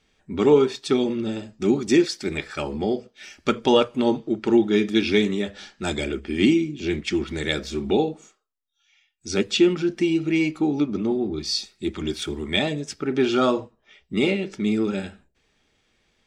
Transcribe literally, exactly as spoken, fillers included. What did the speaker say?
Бровь темная, двух девственных холмов, под полотном упругое движение, нога любви, жемчужный ряд зубов. Зачем же ты, еврейка, улыбнулась, и по лицу румянец пробежал? Нет, милая,